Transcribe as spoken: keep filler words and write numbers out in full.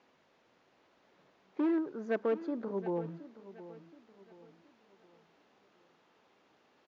фильм заплати другому